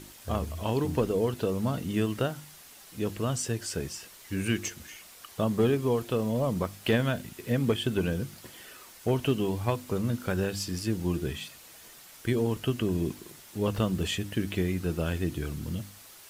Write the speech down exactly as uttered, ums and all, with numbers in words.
Avrupa'da ortalama yılda yapılan seks sayısı yüz üçmüş. Lan böyle bir ortalama var mı? Bak gene en başa dönelim. Orta Doğu halklarının kadersizliği burada işte. Bir Orta Doğu vatandaşı, Türkiye'yi de dahil ediyorum bunu,